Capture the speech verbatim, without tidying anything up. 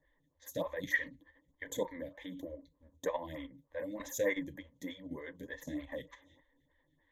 starvation. You're talking about people dying. They don't want to say the big D word, but they're saying, hey,